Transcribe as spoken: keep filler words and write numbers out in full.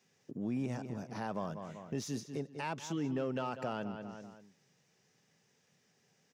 we ha have on. This is an absolutely no knock on